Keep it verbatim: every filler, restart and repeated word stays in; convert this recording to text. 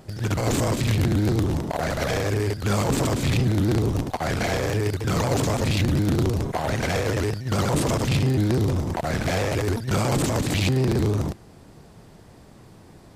Enough of you, I've had enough of you, I've had enough of you, I've had enough of you, I've had enough of you.